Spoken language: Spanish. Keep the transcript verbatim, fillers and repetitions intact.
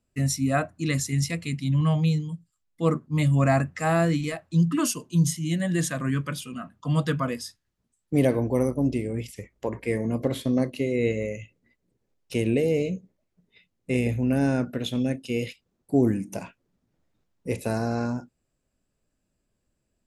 intensidad y la esencia que tiene uno mismo por mejorar cada día, incluso incide en el desarrollo personal. ¿Cómo te parece? Mira, concuerdo contigo, ¿viste? Porque una persona que, que lee es una persona que es culta, está